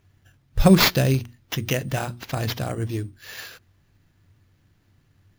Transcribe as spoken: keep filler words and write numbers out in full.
post day to get that five-star review.